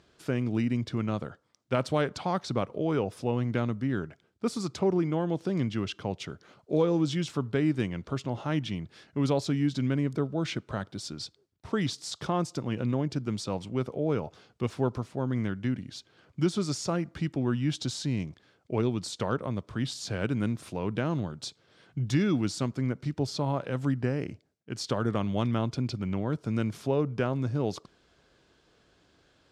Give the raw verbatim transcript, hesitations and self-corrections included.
thing leading to another. That's why it talks about oil flowing down a beard. This was a totally normal thing in Jewish culture. Oil was used for bathing and personal hygiene. It was also used in many of their worship practices. Priests constantly anointed themselves with oil before performing their duties. This was a sight people were used to seeing. Oil would start on the priest's head and then flow downwards. Dew was something that people saw every day. It started on one mountain to the north and then flowed down the hills.